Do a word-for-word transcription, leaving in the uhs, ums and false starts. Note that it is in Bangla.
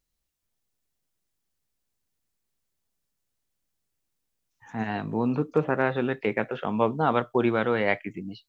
হ্যাঁ, বন্ধুত্ব ছাড়া আসলে টেকা তো সম্ভব না, আবার পরিবারও একই জিনিস।